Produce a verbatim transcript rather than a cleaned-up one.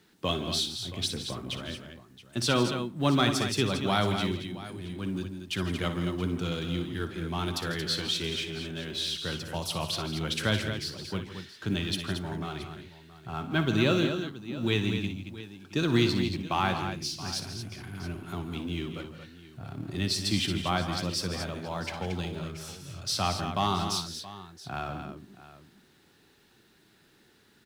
buns. I guess they're buns, right? And so one might say too, like, why would you, wouldn't the German government, wouldn't the European Monetary Association, I mean, there's credit default swaps on U S treasuries. Like, what, couldn't they just print more money? Uh, remember, the other way that you could, the other reason you could buy these, I, think, I, don't, I don't mean you, but um, an institution would buy these, let's say they had a large holding of uh, sovereign bonds, uh,